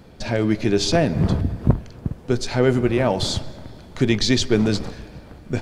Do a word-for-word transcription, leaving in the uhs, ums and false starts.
how we could ascend, but how everybody else could exist when there's